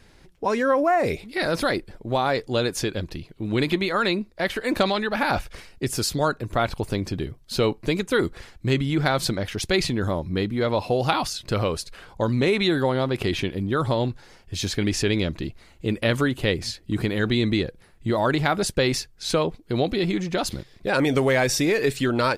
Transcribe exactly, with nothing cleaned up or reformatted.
while you're away. Yeah, that's right. Why let it sit empty when it can be earning extra income on your behalf? It's a smart and practical thing to do. So think it through. Maybe you have some extra space in your home. Maybe you have a whole house to host. Or maybe you're going on vacation and your home is just going to be sitting empty. In every case, you can Airbnb it. You already have the space, so it won't be a huge adjustment. Yeah, I mean, the way I see it, if you're not